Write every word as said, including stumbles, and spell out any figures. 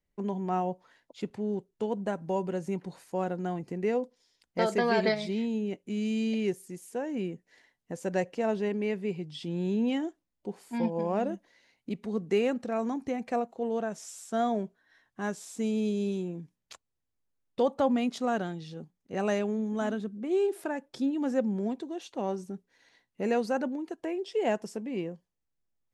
normal, tipo, toda abobrazinha por fora, não, entendeu? Essa é Toda laranja. verdinha, isso, isso aí. Essa daqui, ela já é meia verdinha por fora, Uhum. e por dentro ela não tem aquela coloração, assim, totalmente laranja. Ela é um laranja bem fraquinho, mas é muito gostosa. Ela é usada muito até em dieta, sabia?